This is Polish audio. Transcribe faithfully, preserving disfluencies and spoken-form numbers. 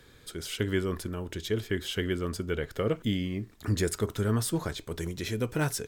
To jest wszechwiedzący nauczyciel, wszechwiedzący dyrektor i dziecko, które ma słuchać. Potem idzie się do pracy.